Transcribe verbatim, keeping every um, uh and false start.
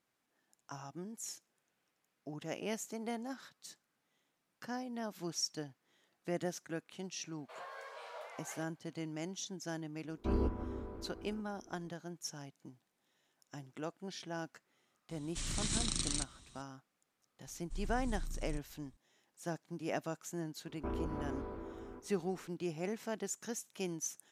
Abends oder erst in der Nacht. Keiner wusste, wer das Glöckchen schlug. Es sandte den Menschen seine Melodie zu immer anderen Zeiten. Ein Glockenschlag, der nicht von Hand gemacht war. Das sind die Weihnachtselfen, sagten die Erwachsenen zu den Kindern. Sie rufen die Helfer des Christkinds